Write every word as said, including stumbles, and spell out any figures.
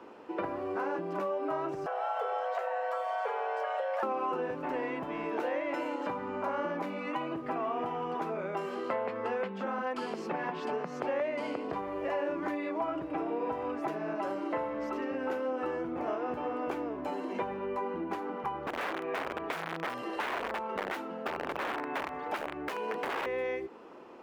I told my soldiers to call if they'd be late. I'm eating covers, they're trying to smash the stage. Everyone knows that I'm still in love with you. Hey.